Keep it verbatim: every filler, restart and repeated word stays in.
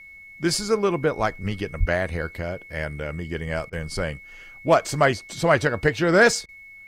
This is a little bit like me getting a bad haircut and uh, me getting out there and saying, what, somebody somebody took a picture of this?